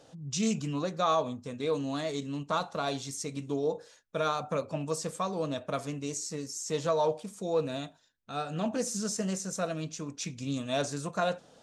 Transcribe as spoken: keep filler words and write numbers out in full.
digno, legal, entendeu? Não é, ele não tá atrás de seguidor para, como você falou, né? Para vender se- seja lá o que for, né? Ah, não precisa ser necessariamente o tigrinho, né? Às vezes o cara